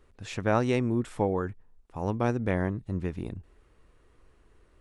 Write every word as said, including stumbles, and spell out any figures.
The Chevalier moved forward, followed by the Baron and Vivian.